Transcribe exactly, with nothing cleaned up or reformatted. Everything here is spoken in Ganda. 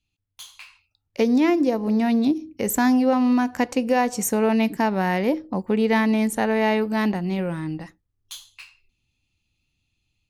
Ennyanja Bunyonyi esangibwa mu makkati ga Kisoro ne Kabale okuliraana ensalo ya Uganda ne Rwanda.